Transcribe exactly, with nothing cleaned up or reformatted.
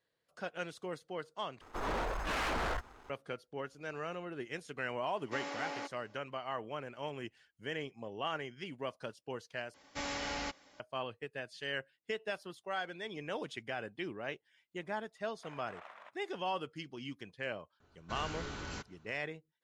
cut underscore sports on Rough Cut Sports, and then run over to the Instagram where all the great graphics are done by our one and only Vinny Milani, the Rough Cut Sportscast. Follow, hit that share, hit that subscribe, and then you know what you got to do, right? You got to tell somebody. Think of all the people you can tell. Your mama, your daddy,